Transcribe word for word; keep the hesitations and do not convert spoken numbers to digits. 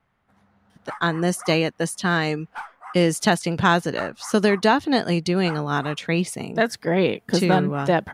on this day at this time is testing positive. So they're definitely doing a lot of tracing. That's great, because then uh, that